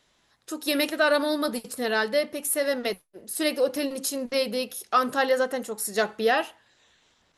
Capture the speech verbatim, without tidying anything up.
Çok yemekle de aram olmadığı için herhalde pek sevemedim. Sürekli otelin içindeydik. Antalya zaten çok sıcak bir yer.